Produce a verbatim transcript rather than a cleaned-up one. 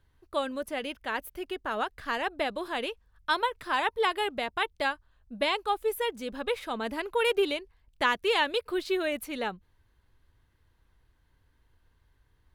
কর্মচারীর কাছ থেকে পাওয়া খারাপ ব্যবহারে আমার খারাপ লাগার ব্যাপারটা ব্যাঙ্ক অফিসার যেভাবে সমাধান করে দিলেন তাতে আমি খুশি হয়েছিলাম।